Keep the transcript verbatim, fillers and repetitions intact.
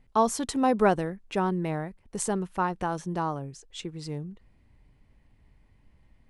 Also to my brother, John Merrick, the sum of five thousand dollars, she resumed.